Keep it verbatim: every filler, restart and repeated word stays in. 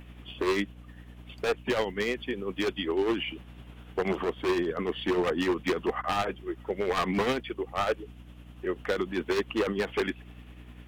seis, especialmente no dia de hoje, como você anunciou aí o dia do rádio, e como um amante do rádio, eu quero dizer que a minha felicidade